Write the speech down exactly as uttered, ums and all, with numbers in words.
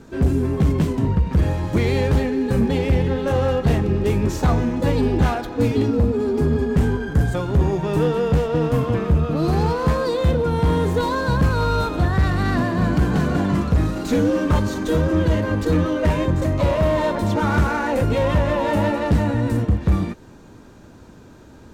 We're in the middle of ending something that we lose over. Oh, it was over. Too much, too little, too late to ever try again.